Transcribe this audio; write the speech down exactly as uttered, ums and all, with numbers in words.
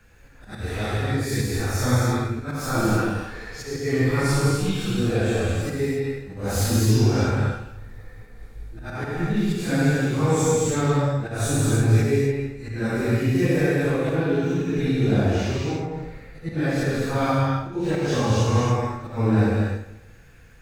C'est un simple, c'était le principe de la charité, on va se toujours là. La République indiquant soutient la souveraineté et l'intégrité territoriale de tous les pays de la région et n'acceptera aucun changement dans la